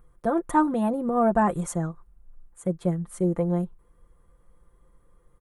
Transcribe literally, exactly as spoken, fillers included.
"Don't tell me any more about yourself," said Jem soothingly.